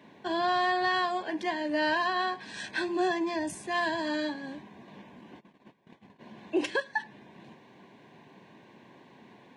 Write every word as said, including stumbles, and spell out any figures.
Walau adalah menyesal.